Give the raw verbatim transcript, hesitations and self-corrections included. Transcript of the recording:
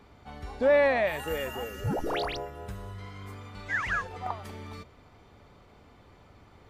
对对对对。